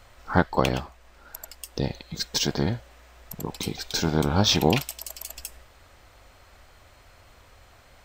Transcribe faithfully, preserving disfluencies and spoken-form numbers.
할 거예요. 네, 익스트루드 이렇게 익스트루드를 하시고